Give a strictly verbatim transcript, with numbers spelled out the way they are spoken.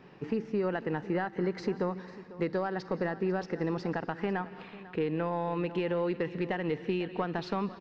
La tenacidad, el éxito de todas las cooperativas que tenemos en Cartagena, que no me quiero hoy precipitar en decir cuántas son.